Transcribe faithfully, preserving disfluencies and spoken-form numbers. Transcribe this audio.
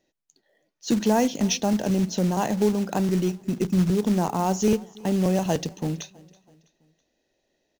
Zugleich entstand an dem zur Naherholung angelegten Ibbenbürener Aasee ein neuer Haltepunkt.